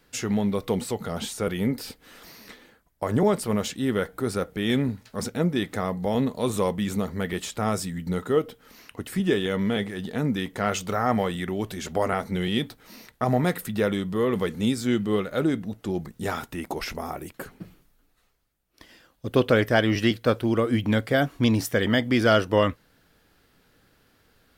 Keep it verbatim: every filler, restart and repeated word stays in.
Első mondatom szokás szerint a nyolcvanas évek közepén az en dé ká-ban azzal bíznak meg egy stázi ügynököt, hogy figyeljen meg egy en dé ká-s drámaírót és barátnőjét, ám a megfigyelőből vagy nézőből előbb-utóbb játékos válik. A totalitárius diktatúra ügynöke miniszteri megbízásból